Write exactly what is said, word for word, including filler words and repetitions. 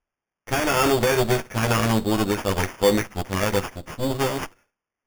Keine Ahnung, wer du bist, keine Ahnung, wo du bist, aber ich freue mich total, dass du zuhörst.